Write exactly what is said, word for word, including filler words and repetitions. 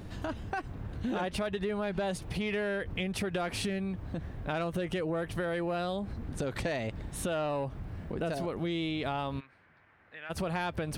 I tried to do my best Peter introduction. I don't think it worked very well. It's okay. So that's what we, um, that's what happens